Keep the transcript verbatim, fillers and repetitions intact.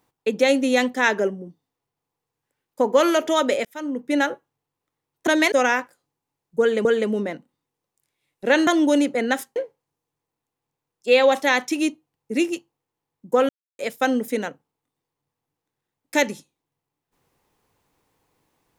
e jaydi yankagal mum ko gollotoɓe e fannu pinal tamen torak golle golle mumen randan ngoni ɓe naften ƴewata tigi rigi golle e fannu final kadi